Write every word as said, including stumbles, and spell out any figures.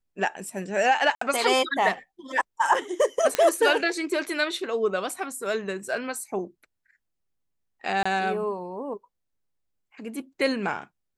لا استنى، لا لا بسحب السؤال ثلاثة. ده، بسحب السؤال ده عشان انتي قلتي ان انا مش في الاوضه. بسحب السؤال ده، سؤال مسحوب. آم، يوه الحاجات دي بتلمع.